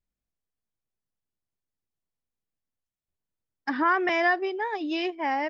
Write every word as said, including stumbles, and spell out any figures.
हाँ, मेरा भी ना ये है,